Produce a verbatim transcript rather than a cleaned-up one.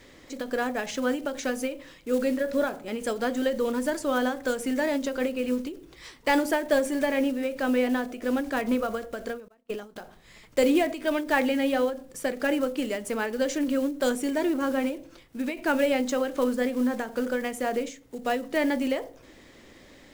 तक्रार राष्ट्रवादी पक्षाचे योगेंद्र थोरात यांनी चौदा जुलै दोन हजार सोळा तहसीलदार यांच्याकडे केली होती। त्यानुसार तहसीलदार यांनी विवेक कांबळे यांना अतिक्रमण काढणेबाबत पत्रव्यवहार केला होता। तरीही अतिक्रमण काढले नाही यावत सरकारी वकील यांचे मार्गदर्शन घेऊन तहसीलदार विभागाने विवेक कांबळे यांच्यावर फौजदारी गुन्हा दाखल करण्याचे आदेश उपायुक्त यांना दिले।